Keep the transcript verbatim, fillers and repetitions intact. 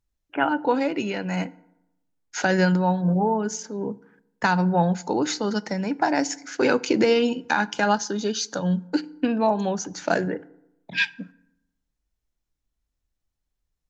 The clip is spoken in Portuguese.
Aquela correria, né? Fazendo o almoço. Tava bom, ficou gostoso até. Nem parece que fui eu que dei aquela sugestão do almoço de fazer.